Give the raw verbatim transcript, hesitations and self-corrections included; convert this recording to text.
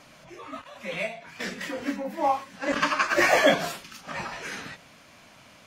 给，你不服？